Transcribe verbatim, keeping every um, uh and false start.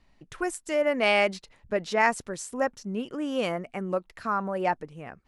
He twisted and edged, but Jasper slipped neatly in and looked calmly up at him.